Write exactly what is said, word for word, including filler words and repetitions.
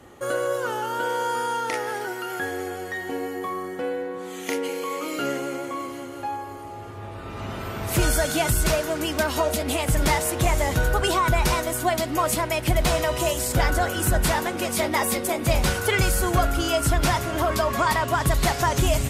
Feels like yesterday when we were holding hands and laughed together, but we had an endless way with more time. It could have been okay. 시간 더 있었다면 괜찮았을 텐데 들릴 수 없기에 창밖을 홀로 바라봐 답답하게